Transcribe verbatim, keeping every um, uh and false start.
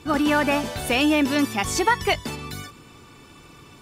ご利用でせんえんぶんキャッシュバック。